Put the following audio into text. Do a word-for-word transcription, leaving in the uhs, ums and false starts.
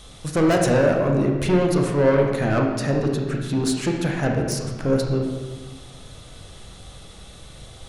Of the latter, on the appearance of Roaring Camp tended to produce stricter habits of personal